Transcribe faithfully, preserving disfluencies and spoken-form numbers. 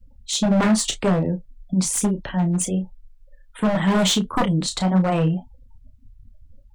She must go and see Pansy. From her she couldn't turn away.